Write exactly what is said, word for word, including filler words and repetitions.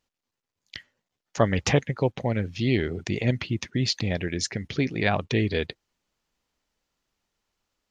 From a technical point of view, the M P three standard is completely outdated.